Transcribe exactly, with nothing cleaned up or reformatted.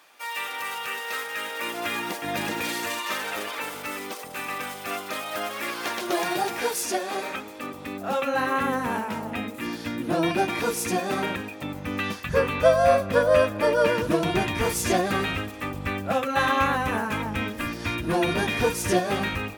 Roller coaster of life, roller coaster, ooh, ooh, ooh, ooh. Roller coaster of life, roller coaster.